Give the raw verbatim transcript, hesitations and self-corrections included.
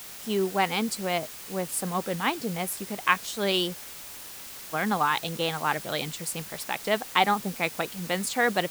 if you went into it with some open-mindedness, you could actually learn a lot and gain a lot of really interesting perspective. I don't think I quite convinced her, but if